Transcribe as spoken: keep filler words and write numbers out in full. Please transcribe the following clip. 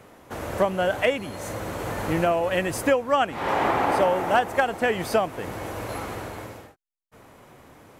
from the eighties, you know, and it's still running. So that's got to tell you something.